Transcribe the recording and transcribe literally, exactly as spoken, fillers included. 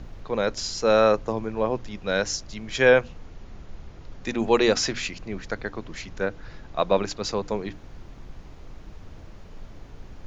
konec toho minulého týdne s tím, že ty důvody asi všichni už tak jako tušíte a bavili jsme se o tom i